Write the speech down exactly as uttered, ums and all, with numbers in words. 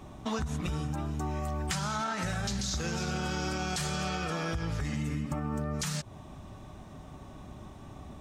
with me, I am serving.